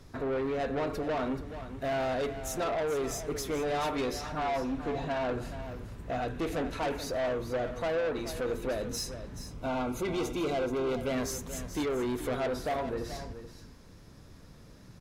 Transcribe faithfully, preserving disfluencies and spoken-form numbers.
where we had one-to-one, uh, it's not always extremely obvious how you could have uh, different types of uh, priorities for the threads. Um, FreeBSD had a really advanced theory for how to solve this.